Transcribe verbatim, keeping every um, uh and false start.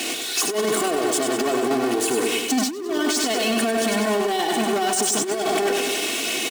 twenty cars on the drive one eighty-three. Did you watch that in-car camera that I think Ross is